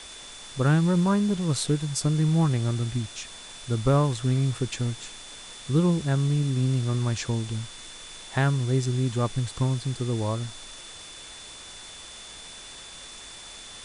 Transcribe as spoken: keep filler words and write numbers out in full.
But I am reminded of a certain Sunday morning on the beach, the bells ringing for church, little Emily leaning on my shoulder, Ham lazily dropping stones into the water.